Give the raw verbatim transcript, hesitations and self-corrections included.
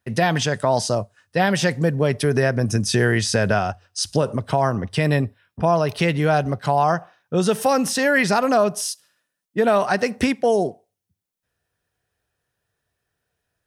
Damashek also. Damashek midway through the Edmonton series said uh, split Makar and McKinnon. Parlay Kid, you had Makar. It was a fun series. I don't know. It's, you know, I think people